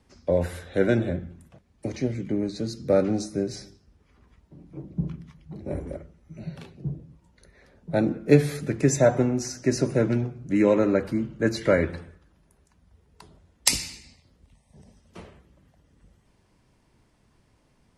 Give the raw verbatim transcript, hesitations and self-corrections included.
of heaven है. What you have to do is just balance this like that. And if the kiss happens, kiss of heaven, we all are lucky. Let's try it.